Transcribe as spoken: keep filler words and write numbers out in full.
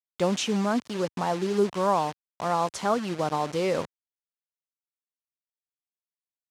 Don't you monkey with my Lulu girl, or I'll tell you what I'll do."